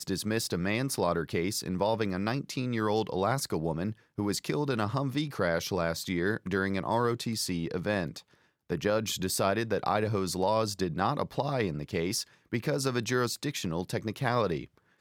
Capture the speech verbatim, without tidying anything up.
dismissed a manslaughter case involving a nineteen-year-old Alaska woman who was killed in a Humvee crash last year during an R O T C event. The judge decided that Idaho's laws did not apply in the case because of a jurisdictional technicality.